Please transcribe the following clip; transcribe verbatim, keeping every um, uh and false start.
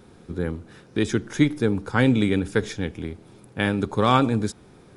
them. They should treat them kindly and affectionately. And the Quran in this